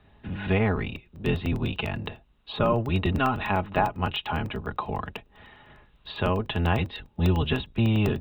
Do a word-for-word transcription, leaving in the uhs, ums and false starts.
very busy weekend, so we did not have that much time to record. So tonight we will just be